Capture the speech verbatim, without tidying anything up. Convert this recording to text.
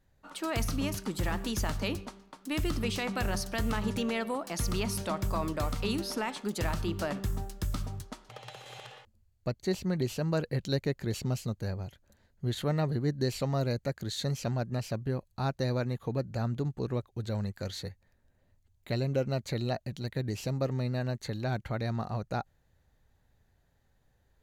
છો એસબીએસ ગુજરાતી સાથે વિવિધ વિષય પર રસપ્રદ માહિતી મેળવો SBS dot com dot AU slash Gujarati પર. પચીસમી ડિસેમ્બર એટલે કે ક્રિસમસનો તહેવાર. વિશ્વના વિવિધ દેશોમાં રહેતા ક્રિશ્ચન સમાજના સભ્યો આ તહેવારની ખૂબ જ ધામધૂમપૂર્વક ઉજવણી કરશે. કેલેન્ડરના છેલ્લા એટલે કે ડિસેમ્બર મહિનાના છેલ્લા અઠવાડિયામાં આવતા